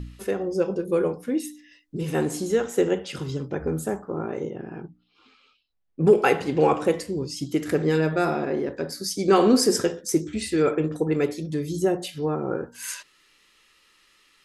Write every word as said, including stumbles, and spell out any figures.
faire onze heures de vol en plus, mais vingt-six heures, c'est vrai que tu reviens pas comme ça, quoi. Et, euh, bon, et puis bon, après tout, si tu es très bien là-bas, il n'y a pas de souci. Non, nous, ce serait, c'est plus euh, une problématique de visa, tu vois. euh,